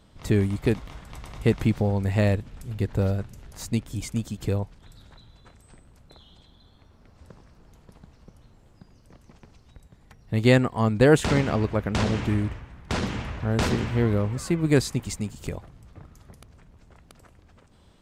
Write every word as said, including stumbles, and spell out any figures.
too. You could hit people in the head and get the sneaky, sneaky kill. And again, on their screen, I look like another dude. Alright, so here we go. Let's see if we get a sneaky, sneaky kill.